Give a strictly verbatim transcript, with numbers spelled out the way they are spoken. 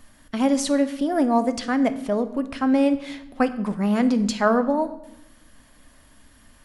I had a sort of feeling all the time that Philip would come in, quite grand and terrible.